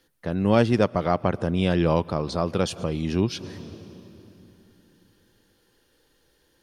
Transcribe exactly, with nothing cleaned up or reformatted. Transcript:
que no hagi de pagar per tenir allò que als altres països